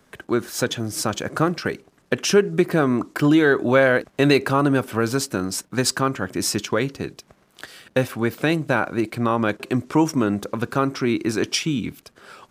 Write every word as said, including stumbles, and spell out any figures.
with such and such a country. It should become clear where in the economy of resistance this contract is situated. If we think that the economic improvement of the country is achieved